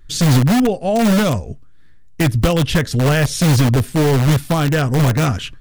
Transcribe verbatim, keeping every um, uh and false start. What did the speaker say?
season, we will all know it's Belichick's last season before we find out, oh my gosh,